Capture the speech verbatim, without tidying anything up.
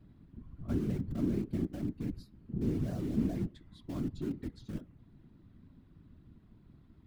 Unlike American pancakes, they have a light, spongy texture.